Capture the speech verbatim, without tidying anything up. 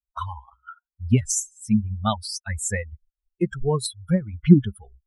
Ah, yes, Singing Mouse, I said. It was very beautiful.